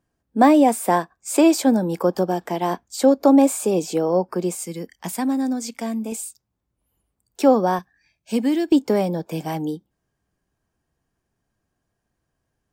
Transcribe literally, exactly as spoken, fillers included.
毎朝聖書の御言葉からショートメッセージをお送りする朝マナの時間です。今日はヘブル人への手紙